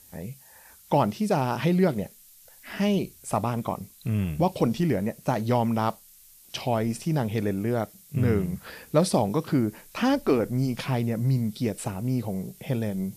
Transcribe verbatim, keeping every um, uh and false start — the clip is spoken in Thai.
ก่อนที่จะให้เลือกเนี่ยให้สาบานก่อนว่าคนที่เหลือเนี่ยจะยอมรับช้อยส์ที่นางเฮเลนเลือกหนึ่งแล้วสองก็คือถ้าเกิดมีใครเนี่ยหมิ่นเกียรติสามีของเฮเลน